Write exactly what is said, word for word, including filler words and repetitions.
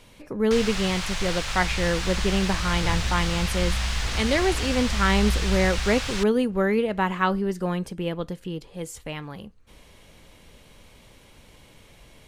Really began to feel the pressure with getting behind on finances, and there was even times where Rick really worried about how he was going to be able to feed his family.